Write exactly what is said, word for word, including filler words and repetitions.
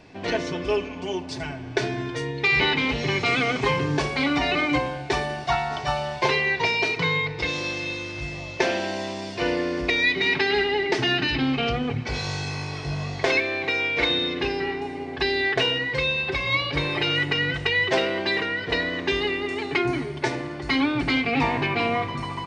Just a little more time.